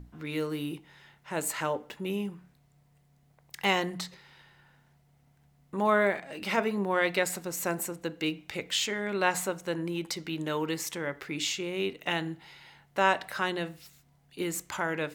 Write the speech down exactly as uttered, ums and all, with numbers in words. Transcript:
really has helped me. And more, having more, I guess, of a sense of the big picture, less of the need to be noticed or appreciate. And that kind of is part of